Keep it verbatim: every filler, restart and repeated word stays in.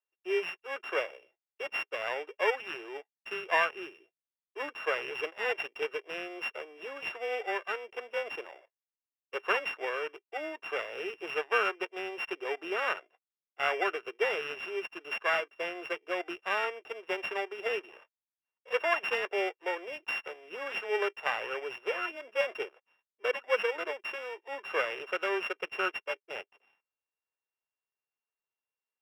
is outre. It's spelled O U T R E. Outre is an adjective that means unusual or unconventional. The French word outre is a verb that means to go beyond. Our word of the day is used to describe things that go beyond conventional behavior. For example, Monique's unusual attire was very inventive, but it was a little too outre for those at the church picnic.